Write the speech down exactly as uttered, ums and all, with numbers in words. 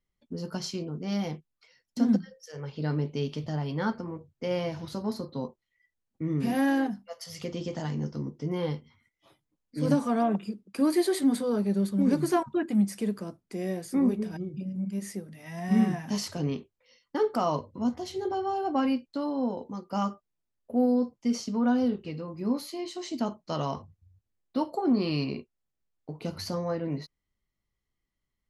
難しいので、ちょっとずつまあ広めていけたらいいなと思って、細々と、うん、続けていけたらいいなと思ってね。そうだから、行政書士もそうだけど、そのお客さんをどうやって見つけるかってすごい大変ですよね。うん、確かに。なんか私の場合は割と、まあ、学校って絞られるけど、行政書士だったらどこにお客さんはいるんですか？